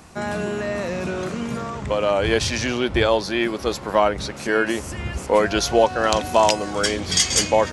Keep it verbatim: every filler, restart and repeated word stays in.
But uh, yeah, she's usually at the L Z with us providing security or just walking around following the Marines and barking.